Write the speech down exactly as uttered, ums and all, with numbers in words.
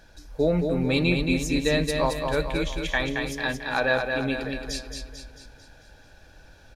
Home to many descendants of Turkish, Chinese, and Arab immigrants.